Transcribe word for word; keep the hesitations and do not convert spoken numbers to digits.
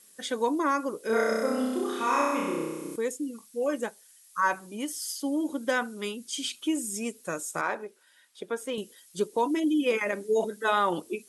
Chegou magro. Foi muito rápido. Foi, assim, uma coisa absurdamente esquisita, sabe. Tipo assim, de como ele era gordão e